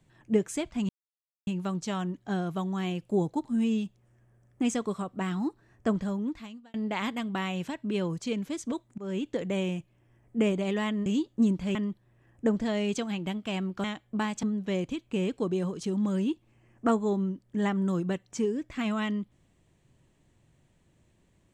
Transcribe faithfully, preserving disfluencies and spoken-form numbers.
được xếp thành hình vòng tròn ở vòng ngoài của quốc huy. Ngay sau cuộc họp báo, Tổng thống Thái Anh Văn đã đăng bài phát biểu trên Facebook với tựa đề Để Đài Loan nhìn thấy. Đồng thời trong ảnh đăng kèm có ba trăm về thiết kế của bìa hộ chiếu mới, bao gồm làm nổi bật chữ Taiwan.